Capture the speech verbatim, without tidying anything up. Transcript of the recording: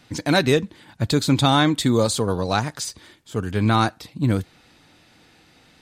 And I did. I took some time to uh, sort of relax, sort of to not, you know,